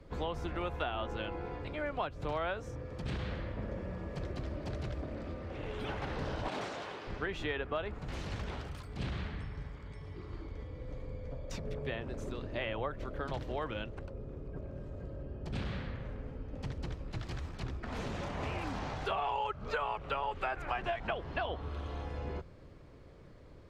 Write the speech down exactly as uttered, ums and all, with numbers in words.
Closer to a thousand. Thank you very much, Torres. Appreciate it, buddy. Bandit still. Hey, it worked for Colonel Forbin. No, no, no, that's my deck. No, no.